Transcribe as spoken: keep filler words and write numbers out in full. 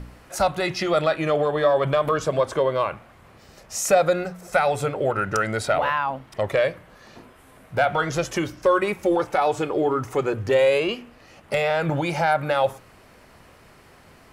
Let's update you and let you know where we are with numbers and what's going on. seven thousand ordered during this hour. Wow. Okay? That brings us to thirty-four thousand ordered for the day, and we have now